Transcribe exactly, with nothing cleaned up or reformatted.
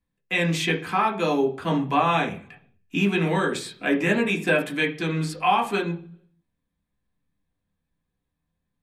and Chicago combined. Even worse, identity theft victims often